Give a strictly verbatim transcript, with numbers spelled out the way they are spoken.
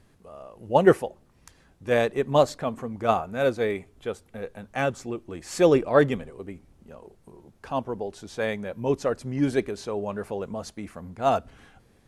uh, wonderful that it must come from God. And that is a just a, an absolutely silly argument. It would be, you know, comparable to saying that Mozart's music is so wonderful it must be from God.